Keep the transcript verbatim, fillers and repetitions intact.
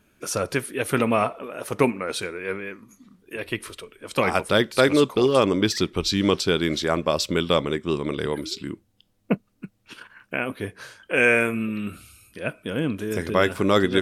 Altså, det, jeg føler mig for dum, når jeg ser det. Jeg, jeg, jeg kan ikke forstå det. Jeg forstår Ej, ikke, der er ikke, der er ikke noget kort. bedre end at miste et par timer til, at ens hjerne bare smelter, og man ikke ved, hvad man laver med sit liv. Ja, okay. Øhm, ja, ja, jamen det... Jeg kan det, bare ikke få nok af det,